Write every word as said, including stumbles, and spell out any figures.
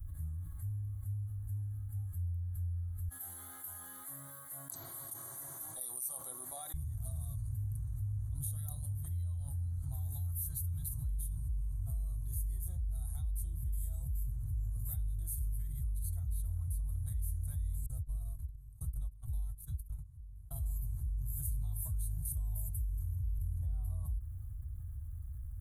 Hey, what's up, everybody? Um, I'm gonna show y'all a little video on my alarm system installation. Uh, this isn't a how-to video, but rather this is a video just kind of showing some of the basic things of uh, hooking up an alarm system. Um, this is my first install. Now, uh,